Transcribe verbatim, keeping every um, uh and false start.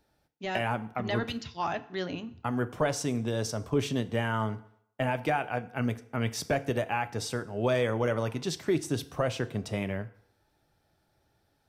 Yeah, and I'm, I've I'm never been taught, really. I'm repressing this. I'm pushing it down. And I've got, I'm, I'm expected to act a certain way or whatever. Like, it just creates this pressure container.